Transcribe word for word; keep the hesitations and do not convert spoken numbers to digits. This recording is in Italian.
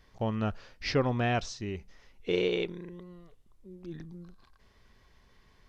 con Sean O'Mercy e il,